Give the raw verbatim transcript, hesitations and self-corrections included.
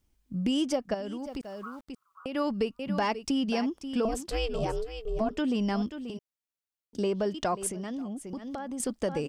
ಬೀಜಕ rupee aerobic bacterium ಕ್ಲೋಸ್ಟ್ರಿಡಿಯಂ ಬಾಟುಲಿನಂ label toxin ಅನ್ನು ಉತ್ಪಾದಿಸುತ್ತದೆ.